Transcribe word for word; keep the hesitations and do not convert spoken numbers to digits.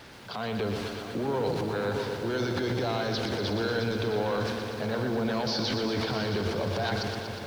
kind of world where we're the good guys because we're in the door and everyone else is really kind of a back